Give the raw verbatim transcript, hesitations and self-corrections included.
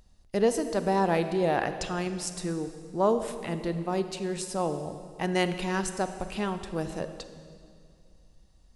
It isn't a bad idea at times to loaf and invite your soul, and then cast up account with it.